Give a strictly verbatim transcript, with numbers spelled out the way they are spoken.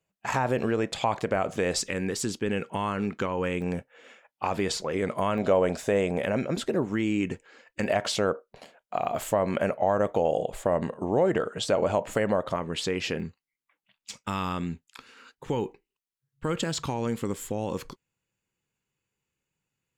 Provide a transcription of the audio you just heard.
haven't really talked about this, and this has been an ongoing, obviously, an ongoing thing. And I'm, I'm just going to read an excerpt uh, from an article from Reuters that will help frame our conversation. Um, quote, protests calling for the fall of